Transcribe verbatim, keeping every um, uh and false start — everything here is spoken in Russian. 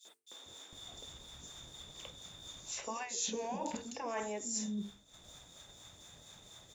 флешмоб танец